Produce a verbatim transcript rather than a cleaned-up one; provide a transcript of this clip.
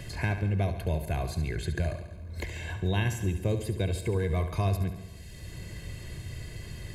It happened about twelve thousand years ago. Lastly, folks, we've got a story about cosmic